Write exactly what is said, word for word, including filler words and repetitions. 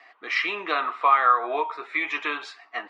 Machine gun fire awoke the fugitives, and